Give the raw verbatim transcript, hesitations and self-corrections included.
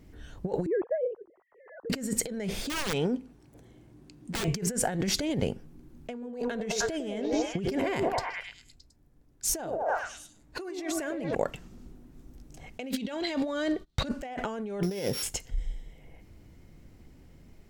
What we because it's in the hearing that gives us understanding. And when we understand, we can act. So, who is your sounding board? And if you don't have one, put that on your list.